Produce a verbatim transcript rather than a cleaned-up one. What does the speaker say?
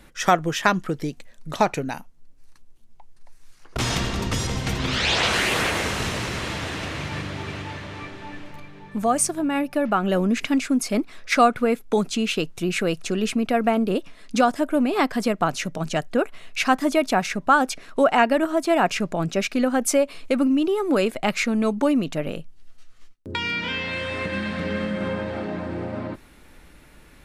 সর্বসাম্প্রতিক ঘটনা। Voice of আমেরিকার বাংলা অনুষ্ঠান শুনছেন শর্টওয়েভ পঁচিশ, একত্রিশ ও একচল্লিশ মিটার ব্যান্ডে যথাক্রমে এক হাজার পাঁচশো পঁচাত্তর, সাত হাজার চারশো পাঁচ ও এগারো হাজার আটশো পঞ্চাশ কিলোহার্টজে এবং মিডিয়াম ওয়েভ একশো নব্বই মিটারে।